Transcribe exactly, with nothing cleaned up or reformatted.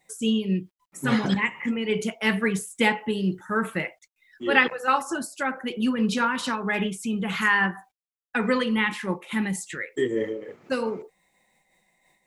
seen someone that committed to every step being perfect. Yeah. But I was also struck that you and Josh already seem to have a really natural chemistry. Yeah. So